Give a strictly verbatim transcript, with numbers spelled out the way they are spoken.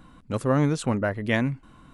Nothing wrong with this one back again.